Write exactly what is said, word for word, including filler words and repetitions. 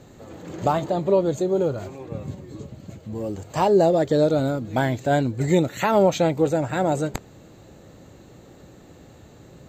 Bankdan pul olib bersak bo'laveradi. Bo'ldi. Tanlab akalar ana bankdan bugun hamma mashinani ko'rsam hammasi